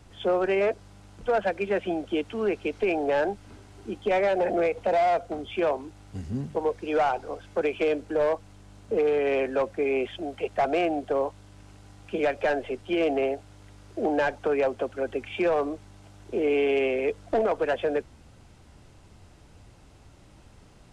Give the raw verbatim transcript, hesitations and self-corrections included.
sobre todas aquellas inquietudes que tengan y que hagan a nuestra función uh-huh. como escribanos. Por ejemplo, eh, lo que es un testamento, qué alcance tiene, un acto de autoprotección, eh, una operación de